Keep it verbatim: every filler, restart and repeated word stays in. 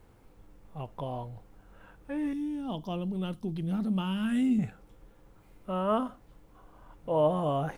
ออกกองเฮ้ยออกกองแล้วมึงนัดกูกินข้าวทำไมอ๋อโอ้ย